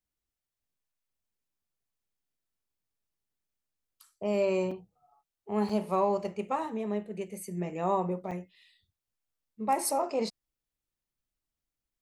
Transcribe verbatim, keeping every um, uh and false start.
É, uma revolta, tipo, ah, minha mãe podia ter sido melhor, meu pai. Mas só que eles